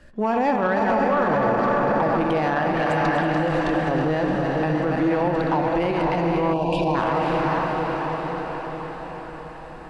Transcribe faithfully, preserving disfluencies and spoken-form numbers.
Whatever in the world, I began as he lifted the lid and revealed a big and rural cat.